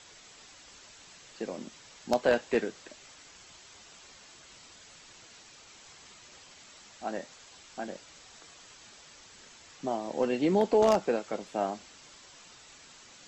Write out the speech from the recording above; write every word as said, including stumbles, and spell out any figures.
ジローに。またやってるって。あれ、あれ。まあ、俺リモートワークだからさ、